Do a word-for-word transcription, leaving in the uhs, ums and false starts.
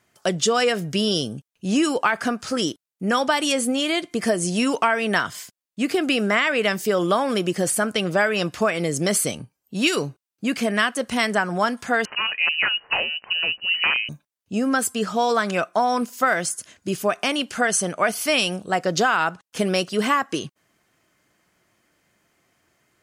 a joy of being. You are complete. Nobody is needed because you are enough. You can be married and feel lonely because something very important is missing. You. You cannot depend on one person. You must be whole on your own first before any person or thing, like a job, can make you happy.